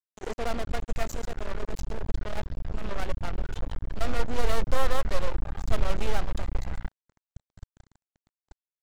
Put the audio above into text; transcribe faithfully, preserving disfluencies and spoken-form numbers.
Eso era mi práctica ciencia, pero luego tuve que esperar, no me vale para mucho. No me olvido de todo, pero se me olvida muchas cosas.